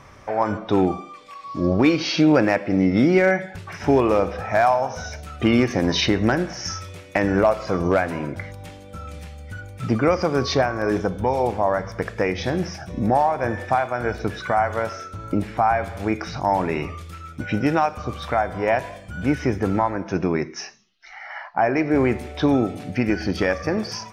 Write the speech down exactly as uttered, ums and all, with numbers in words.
I want to wish you an happy new year, full of health, peace and achievements, and lots of running. The growth of the channel is above our expectations, more than five hundred subscribers in five weeks only. If you did not subscribe yet, this is the moment to do it. I leave you with two video suggestions.